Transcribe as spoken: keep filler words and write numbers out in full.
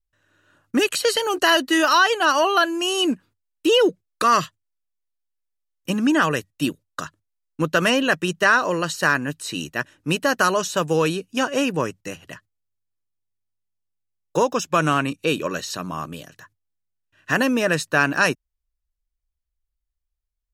Miksi sinun täytyy aina olla niin tiukka? En minä ole tiukka, mutta meillä pitää olla säännöt siitä, mitä talossa voi ja ei voi tehdä. Kookosbanaani ei ole samaa mieltä. Hänen mielestään äiti